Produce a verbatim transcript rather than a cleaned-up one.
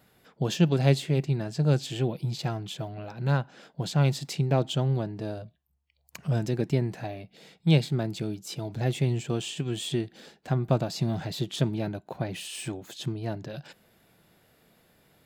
我是不太确定的，这个只是我印象中啦。那我上一次听到中文的呃，这个电台应该也是蛮久以前，我不太确定说是不是他们报道新闻还是这么样的快速，这么样的